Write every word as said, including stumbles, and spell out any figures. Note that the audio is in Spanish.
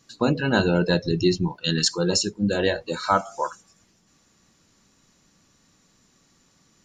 Fue entrenador de atletismo en la escuela secundaria de Hartford.